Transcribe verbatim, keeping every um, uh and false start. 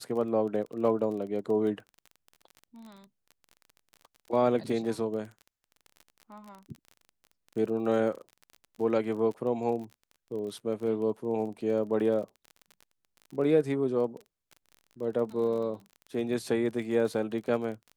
उसके बाद lockdown lockdown लग गया, कोविड, हम्म। वहाँ अलग चेंजेस अच्छा। हो गए। हाँ हाँ। फिर उन्होंने बोला कि वर्क फ्रॉम होम, तो उसमें फिर हम्म वर्क फ्रॉम होम किया। बढ़िया बढ़िया थी वो जॉब, बट अब हम्म चेंजेस चाहिए थे कि यार सैलरी कम है,